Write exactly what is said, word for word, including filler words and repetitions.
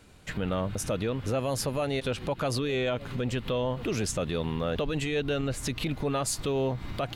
Na stadion. Zaawansowanie też pokazuje, jak będzie to duży stadion. To będzie jeden z tych kilkunastu takich